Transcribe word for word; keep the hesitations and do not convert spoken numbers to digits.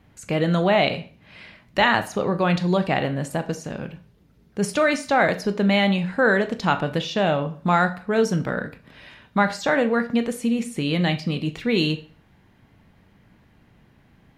get in the way. That's what we're going to look at in this episode. The story starts with the man you heard at the top of the show, Mark Rosenberg. Mark started working at the C D C in nineteen eighty-three.